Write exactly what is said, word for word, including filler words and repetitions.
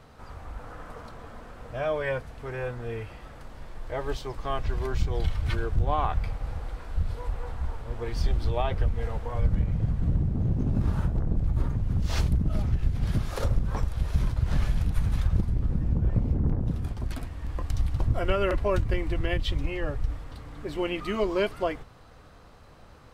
Now we have to put in the ever so controversial rear block. Nobody seems to like them, they don't bother me. Another important thing to mention here is when you do a lift like